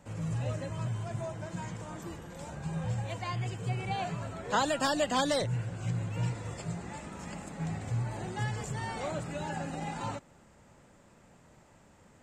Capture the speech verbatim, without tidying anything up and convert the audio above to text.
Thale Thale Thale